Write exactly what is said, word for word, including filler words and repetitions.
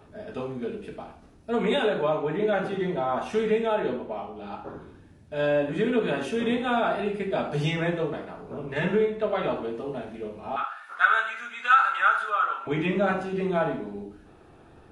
အသုံးပြုခဲ့လို့ဖြစ်ပါတယ်အဲ့တော့မင်းကလည်းကွာဝေဒင်းကကြည်တင်းကရွှေဒင်းကားတွေရောမပါဘူးလားအဲလူချင်းတို့ကရွှေဒင်းကားကအဲ့ဒီခေတ်ကဘယင်ပဲသုံးနိုင်တာပေါ့နော်နန်းတွင်းတစ်ဝိုက်လောက်ပဲသုံးနိုင်ပြီးတော့မှဒါမှမဟုတ်ဒီသူပြည်သားအများစုကတော့ဝေဒင်းကားကြည်တင်းကားတွေကို